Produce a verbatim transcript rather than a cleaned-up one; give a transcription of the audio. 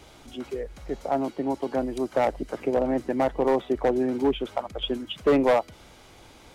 che, che hanno ottenuto grandi risultati, perché veramente Marco Rossi e Cosimo Inguscio stanno facendo, ci tengo a,